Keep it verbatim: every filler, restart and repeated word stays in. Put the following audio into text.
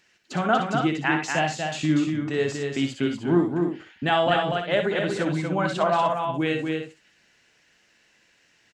Tone Up to get access to this Facebook group. Now, like every episode, we want to start off with